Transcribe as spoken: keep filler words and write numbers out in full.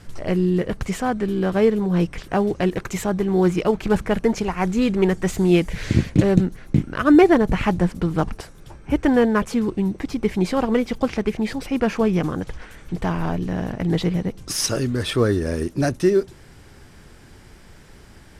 الاقتصاد الغير المهيكل أو الاقتصاد الموازي أو كما ذكرت أنت العديد من التسميات، عن ماذا نتحدث بالضبط؟ هات نعطيو اون بوتي ديفينيسيون، رغم اني قلت لا ديفينيسيون صعيبه شويه معناتها نتاع المجال هذا. صعيبه شويه، نعطيو